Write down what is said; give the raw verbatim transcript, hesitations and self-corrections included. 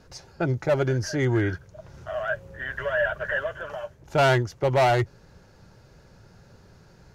and covered in seaweed. All right, you do I. Okay, lots of love. Thanks. Bye bye.